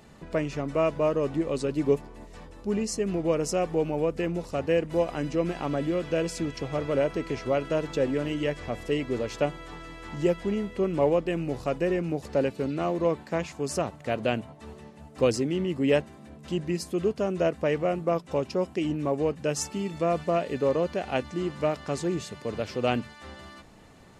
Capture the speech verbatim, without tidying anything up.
پنجشنبه با رادیو آزادی گفت پلیس مبارزه با مواد مخدر با انجام عملیات در سی و چهار ولایت کشور در جریان یک هفته گذشته یک و نیم تن مواد مخدر مختلف نوع را کشف و ضبط کردند. کاظمی میگوید که بیست و دو تن در پیوند به قاچاق این مواد دستگیر و به ادارات عدلی و قضایی سپرده شدند.